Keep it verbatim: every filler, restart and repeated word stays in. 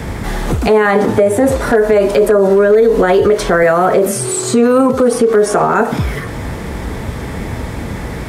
And this is perfect. It's a really light material. It's super, super soft.